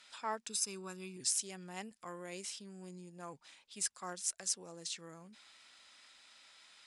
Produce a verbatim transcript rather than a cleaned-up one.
Hard to say whether you see a man or raise him when you know his cards as well as your own.